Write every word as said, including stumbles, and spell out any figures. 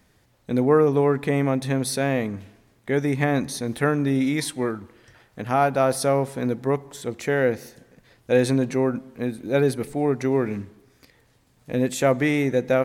And the word of the Lord came unto him, saying, Go thee hence, and turn thee eastward, and hide thyself in the brooks of Cherith, that is in the Jordan, that is before Jordan. And it shall be that thou